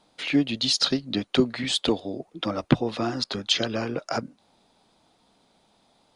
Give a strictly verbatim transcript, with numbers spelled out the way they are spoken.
C'est le chef-lieu du district de Toguz Toro, dans la province de Jalal-Abd.